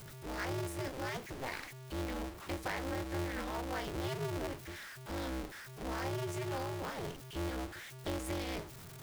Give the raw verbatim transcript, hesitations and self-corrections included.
why is it like that? You know, if I lived in an all-white neighborhood, um, why is it all white? You know, is it